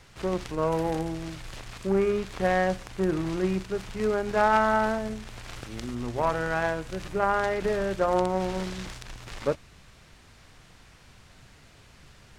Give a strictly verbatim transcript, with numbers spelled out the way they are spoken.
so slow. We cast two leaflets, you and I, in the water as it glided on.